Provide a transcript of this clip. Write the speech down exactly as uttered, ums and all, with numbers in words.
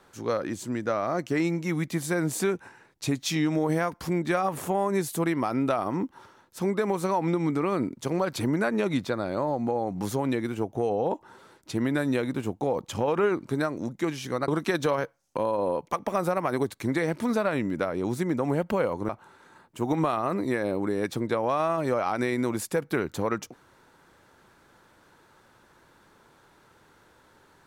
수가 있습니다. 개인기, 위티 센스, 재치, 유머, 해학, 풍자, 퍼니 스토리, 만담. 성대모사가 없는 분들은 정말 재미난 이야기 있잖아요. 뭐 무서운 얘기도 좋고 재미난 이야기도 좋고 저를 그냥 웃겨주시거나 그렇게 저 어, 빡빡한 사람 아니고 굉장히 해픈 사람입니다. 예, 웃음이 너무 해퍼요. 그러나 조금만 예, 우리 애청자와 여 안에 있는 우리 스태프들 저를 좀